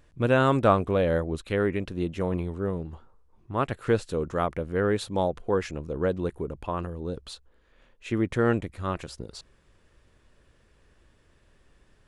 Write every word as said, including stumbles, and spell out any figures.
Madame Danglars was carried into the adjoining room. Monte Cristo dropped a very small portion of the red liquid upon her lips. She returned to consciousness.